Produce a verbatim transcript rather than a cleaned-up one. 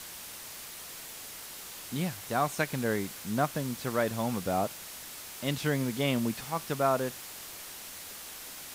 Yeah, Dallas secondary, nothing to write home about. Entering the game, we talked about it